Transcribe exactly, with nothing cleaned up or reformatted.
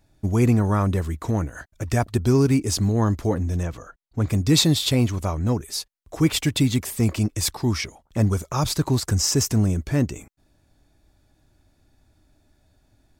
Waiting around every corner, adaptability is more important than ever. When conditions change without notice, quick strategic thinking is crucial. And with obstacles consistently impending,